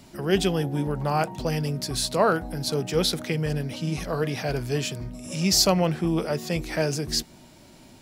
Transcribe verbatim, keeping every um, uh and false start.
Originally, we were not planning to start, and so Joseph came in and he already had a vision. He's someone who I think has experience